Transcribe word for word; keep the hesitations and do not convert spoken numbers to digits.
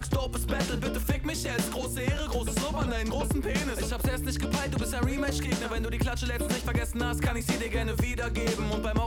Dopes Battle, bitte fick mich jetzt. Große Ehre, großes Lob an deinen großen Penis. Ich hab's erst nicht gepeilt, du bist ein Rematch-Gegner. Wenn du die Klatsche letztens nicht vergessen hast, kann ich sie dir gerne wiedergeben. Und beim